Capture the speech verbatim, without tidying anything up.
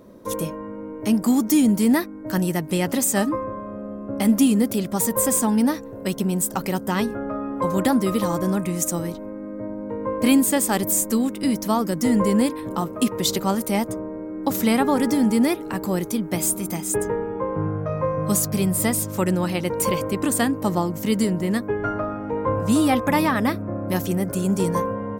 Riktig. En god dyndyne kan gi deg bedre søvn. En dyne tilpasset sesongene, og ikke minst akkurat deg, og hvordan du vil ha det når du sover. Princess har et stort utvalg av dundyner av ypperste kvalitet, og flere av våre dundyner er kåret til best i test. Hos Princess får du nå hele tretti prosent på valgfri dundyne. Vi hjelper deg gjerne med å finne din dyne.